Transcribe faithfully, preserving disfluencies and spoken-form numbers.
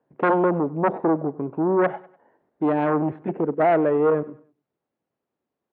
نتكلم وبنخرج وبنروح يعني، وبنفتكر بقى الأيام